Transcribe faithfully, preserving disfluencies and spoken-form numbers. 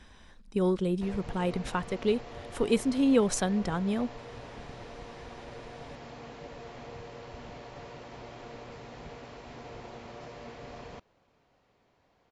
The old lady replied emphatically, "For isn't he your son Daniel?"